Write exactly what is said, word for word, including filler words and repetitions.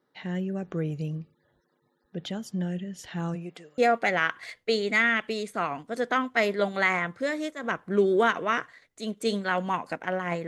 how you are breathing, but just notice how you do เที่ it. ยวไปละปีหน้าปีสองก็จะต้องไปโรงแรมเพื่อที่จะแบบรู้อะว่าจริงๆเราเหมาะกับอะไร